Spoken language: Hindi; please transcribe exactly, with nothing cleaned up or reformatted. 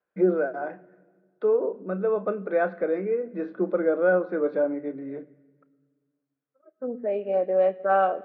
गिर रहा है, तो मतलब अपन प्रयास करेंगे जिसके ऊपर गिर रहा है उसे बचाने के लिए। तुम सही कह रहे हो, ऐसा